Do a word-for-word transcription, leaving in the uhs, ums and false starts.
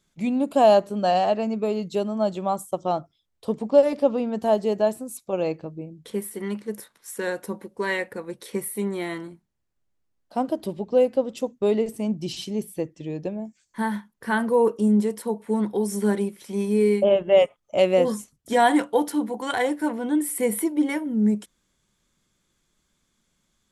Günlük hayatında eğer hani böyle canın acımazsa falan topuklu ayakkabıyı mı tercih edersin spor ayakkabıyı mı? Kesinlikle top- topuklu ayakkabı kesin yani. Kanka topuklu ayakkabı çok böyle seni dişil hissettiriyor değil mi? Heh, kanka o ince topuğun o zarifliği, Evet, o evet. yani o topuklu ayakkabının sesi bile